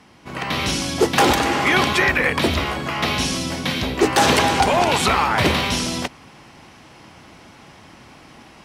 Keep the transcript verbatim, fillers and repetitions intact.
You did it! Bullseye!